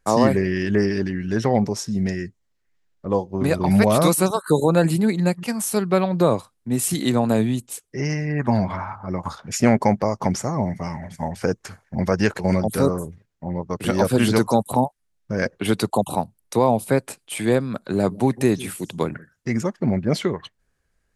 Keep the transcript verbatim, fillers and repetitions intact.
Ah Si, ouais. les, les, les légendes aussi, mais alors Mais euh, en fait, tu moi, dois savoir que Ronaldinho, il n'a qu'un seul ballon d'or. Messi, il en a huit. et bon, alors si on compare comme ça, on va, enfin, en fait, on va dire qu'on a, En fait, euh, on va, je, il y en a fait, je te plusieurs. comprends. Ouais, Je te comprends. Toi, en fait, tu aimes la beauté du football. exactement, bien sûr.